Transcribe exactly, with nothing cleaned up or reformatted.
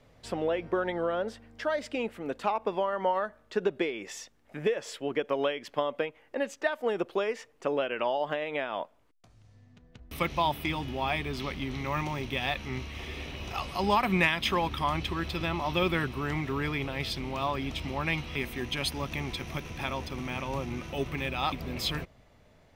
Some leg burning runs. Try skiing from the top of R M R to the base. This will get the legs pumping, and it's definitely the place to let it all hang out. Football field wide is what you normally get, and a lot of natural contour to them, although they're groomed really nice and well each morning. If you're just looking to put the pedal to the metal and open it up, then certainly